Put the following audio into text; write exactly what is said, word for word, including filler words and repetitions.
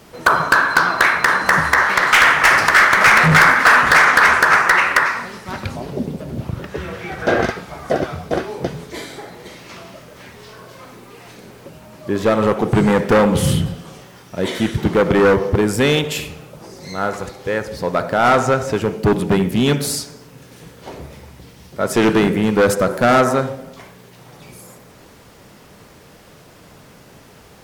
Desde já nós já cumprimentamos a equipe do Gabriel presente, as arquitetas, pessoal da casa, sejam todos bem-vindos. Tá, seja bem-vindo a esta casa.